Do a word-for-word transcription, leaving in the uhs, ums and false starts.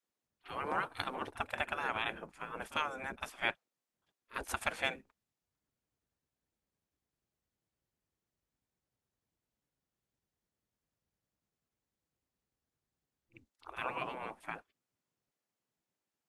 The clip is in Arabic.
هو المرتب المرتب كده كده هيبقى رخم، فهنفترض ان انت سافرت، هتسافر فين؟ هتروح اه فعلا.